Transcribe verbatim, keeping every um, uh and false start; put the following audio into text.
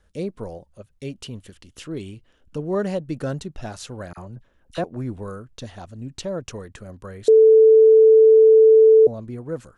April of eighteen fifty-three, the word had begun to pass around that we were to have a new territory to embrace, Columbia River.